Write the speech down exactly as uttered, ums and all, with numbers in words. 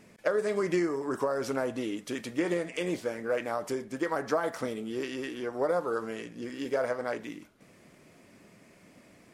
Everything we do requires an I D. To, to get in anything right now, to, to get my dry cleaning, you, you, you, whatever, I mean, you, you got to have an I D.